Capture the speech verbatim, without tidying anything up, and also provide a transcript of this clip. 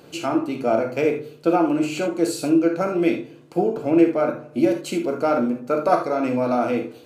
शांति कारक है तथा मनुष्यों के संगठन में फूट होने पर यह अच्छी प्रकार मित्रता कराने वाला है।